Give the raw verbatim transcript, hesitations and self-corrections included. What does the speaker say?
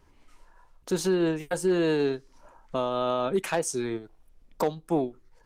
就是应该是呃一开始公布